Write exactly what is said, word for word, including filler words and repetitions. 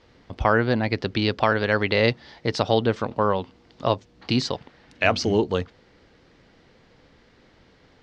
a part of it and I get to be a part of it every day, it's a whole different world of diesel. Absolutely.